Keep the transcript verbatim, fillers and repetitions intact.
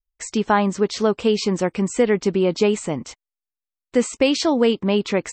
defines which locations are considered to be adjacent. The spatial weight matrix